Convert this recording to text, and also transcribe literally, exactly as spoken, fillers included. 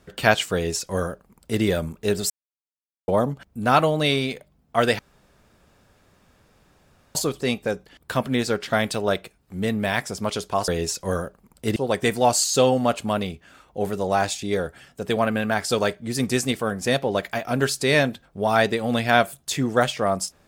catchphrase or idiom is form. Not only are they, I also think that companies are trying to like min max as much as possible, or idiom. Like they've lost so much money over the last year that they want to min max. So like using Disney for example, like I understand why they only have two restaurants